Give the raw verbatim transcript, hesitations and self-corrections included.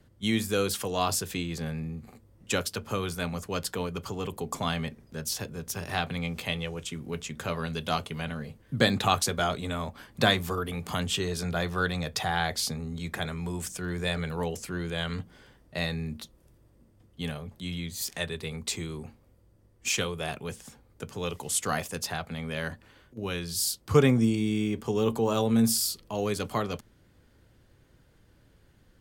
use those philosophies and juxtapose them with what's going, the political climate that's that's happening in Kenya, which you what you cover in the documentary. Ben talks about, you know, diverting punches and diverting attacks, and you kind of move through them and roll through them, and you know, you use editing to show that with the political strife that's happening there. Was putting the political elements always a part of the